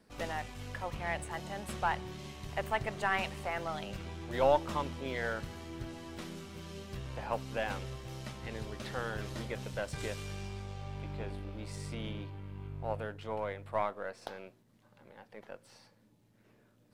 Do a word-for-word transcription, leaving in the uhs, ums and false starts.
in a coherent sentence, but it's like a giant family. We all come here to help them, and in return we get the best gift because we see all their joy and progress, and I mean I think that's